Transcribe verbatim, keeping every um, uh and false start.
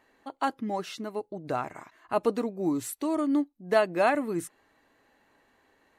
от мощного удара, а по другую сторону Дагар высказал.